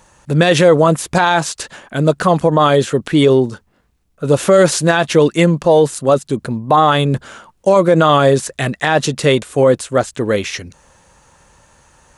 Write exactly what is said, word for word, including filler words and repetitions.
The measure once passed and the compromise repealed, the first natural impulse was to combine, organize, and agitate for its restoration.